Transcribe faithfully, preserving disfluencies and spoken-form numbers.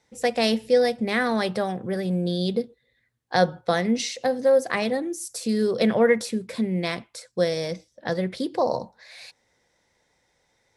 It's like I feel like now I don't really need a bunch of those items to in order to connect with other people.